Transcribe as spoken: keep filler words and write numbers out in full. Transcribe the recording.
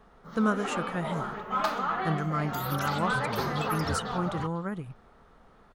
The mother shook her head, and reminded him how often he had been disappointed already.